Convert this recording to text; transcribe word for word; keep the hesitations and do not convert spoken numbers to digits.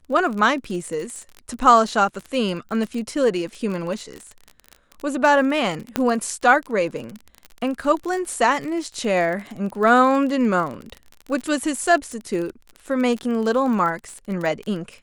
One of my pieces, to polish off a theme on the futility of human wishes, was about a man who went stark raving, and Copeland sat in his chair and groaned and moaned, which was his substitute for making little marks in red ink.